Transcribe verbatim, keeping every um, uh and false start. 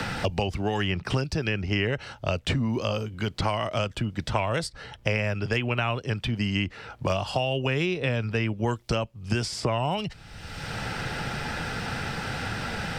Uh, both Rory and Clinton in here, uh, two uh, guitar, uh, two guitarists, and they went out into the uh, hallway and they worked up this song.